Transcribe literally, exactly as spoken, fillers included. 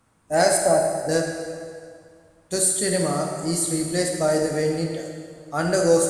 as that the test remark is replaced by the when it undergoes